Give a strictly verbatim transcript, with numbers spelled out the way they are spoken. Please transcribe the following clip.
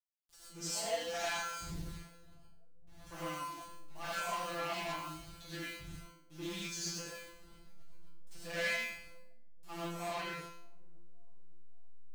This path from my father on leads to today. I'm father.